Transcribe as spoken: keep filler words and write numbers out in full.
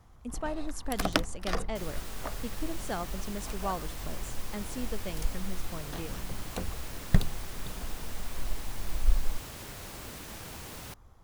In spite of his prejudice against Edward, he put himself into Mister Walter's place and see the thing from his point of view.